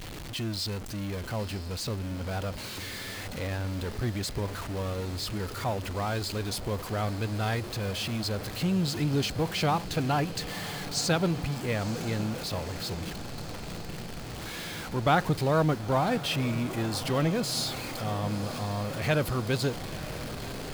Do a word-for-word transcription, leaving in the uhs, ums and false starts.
teaches at the uh, College of uh, Southern Nevada. And her previous book was We Are Called to Rise, latest book, Round Midnight. Uh, she's at the King's English Bookshop tonight, seven p.m. in Salt Lake City. We're back with Laura McBride. She is joining us um, uh, ahead of her visit